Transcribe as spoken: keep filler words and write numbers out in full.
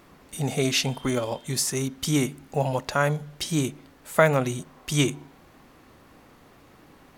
In Haitian Creole, you say pied. One more time, pied. Finally, pied.